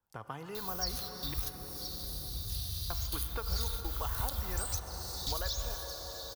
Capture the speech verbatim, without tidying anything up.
तपाईले मलाई पुस्तकहरू उपहार दिएर मलाई